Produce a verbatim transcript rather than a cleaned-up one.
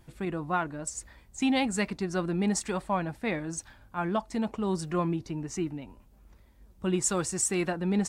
Alfredo Vargas, senior executives of the Ministry of Foreign Affairs are locked in a closed-door meeting this evening. Police sources say that the Ministry